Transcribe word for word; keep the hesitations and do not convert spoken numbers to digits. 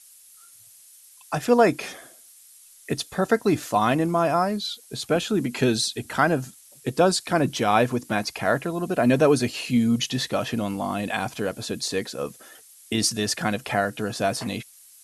I feel like it's perfectly fine in my eyes, especially because it kind of it does kind of jive with Matt's character a little bit. I know that was a huge discussion online after episode six of is this kind of character assassination